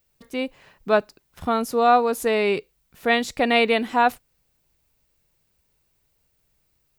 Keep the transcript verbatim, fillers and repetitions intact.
but Francois was a French-Canadian half